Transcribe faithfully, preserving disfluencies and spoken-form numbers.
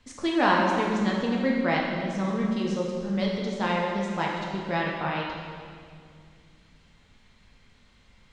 his clear eyes there was nothing of regret in his own refusal to permit the desire of his life to be gratified.